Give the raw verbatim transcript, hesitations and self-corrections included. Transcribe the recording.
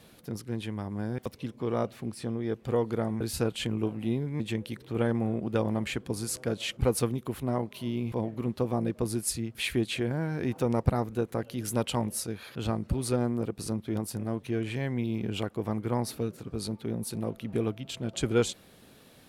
W tym względzie mamy. Od kilku lat funkcjonuje program Research in Lublin, dzięki któremu udało nam się pozyskać pracowników nauki o ugruntowanej pozycji w świecie i to naprawdę takich znaczących. Jean Puzen, reprezentujący nauki o Ziemi, Jacques van Gronsfeld, reprezentujący nauki biologiczne, czy wreszcie